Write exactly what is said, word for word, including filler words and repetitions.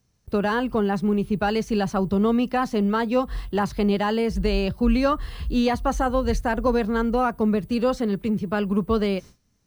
Con las municipales y las autonómicas en mayo, las generales de julio, y has pasado de estar gobernando a convertiros en el principal grupo de